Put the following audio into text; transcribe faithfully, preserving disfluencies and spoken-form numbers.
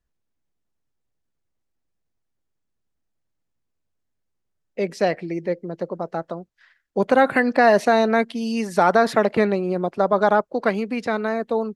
Exactly exactly, देख मैं तेको बताता हूँ। उत्तराखंड का ऐसा है ना कि ज्यादा सड़कें नहीं है, मतलब अगर आपको कहीं भी जाना है तो उन